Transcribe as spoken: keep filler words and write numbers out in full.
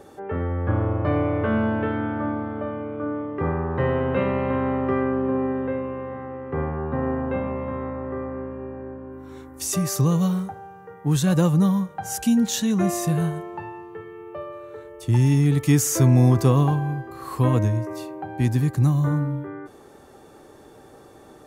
Всі слова уже давно скінчилися, тільки смуток ходить під вікном.